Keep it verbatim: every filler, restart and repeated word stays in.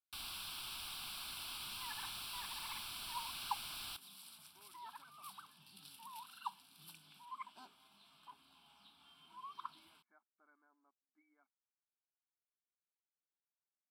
Men att det